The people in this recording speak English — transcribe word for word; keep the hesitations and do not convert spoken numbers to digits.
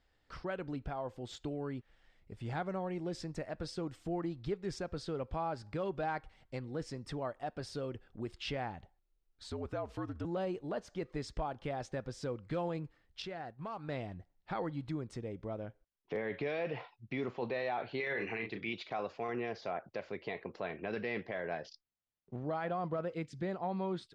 Incredibly powerful story. If you haven't already listened to episode forty, give this episode a pause, go back and listen to our episode with Chad. So without further delay, let's get this podcast episode going. Chad, my man, how are you doing today, brother? Very good. Beautiful day out here in Huntington Beach, California, so I definitely can't complain. Another day in paradise. Right on, brother. It's been almost